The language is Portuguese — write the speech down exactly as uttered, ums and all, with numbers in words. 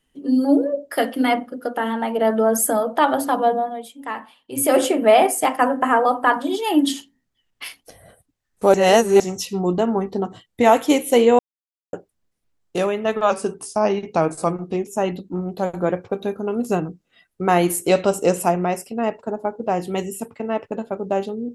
Nunca que na época que eu tava na graduação, eu tava sábado à noite em casa. E se eu tivesse, a casa tava lotada de gente. Pois é, a gente muda muito, não. Pior que isso aí, eu, eu ainda gosto de sair e tal. Eu só não tenho saído muito agora porque eu tô economizando. Mas eu, tô, eu saio mais que na época da faculdade. Mas isso é porque na época da faculdade eu não